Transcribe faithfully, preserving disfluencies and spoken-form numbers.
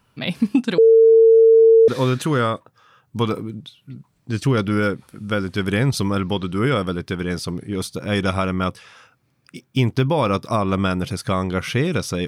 mig, tror jag. Och det tror jag både det tror jag du är väldigt överens om, eller både du och jag är väldigt överens om, just är ju det här med att inte bara att alla människor ska engagera sig